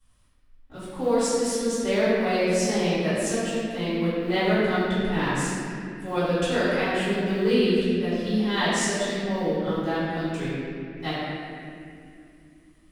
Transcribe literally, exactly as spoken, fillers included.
Of course, this was their way of saying that such a thing would never come to pass, for the Turk actually believed that he had such a hold on that country. That